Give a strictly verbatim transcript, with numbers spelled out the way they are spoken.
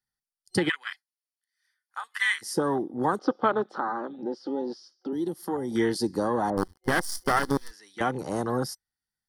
Take it away. Okay, so once upon a time, this was three to four years ago, I just started as a young analyst